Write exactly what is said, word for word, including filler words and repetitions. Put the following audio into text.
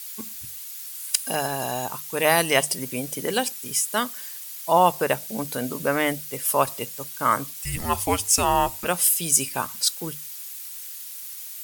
ehm, acquerelli e altri dipinti dell'artista, opere appunto indubbiamente forti e toccanti, una forza però fisica, scul-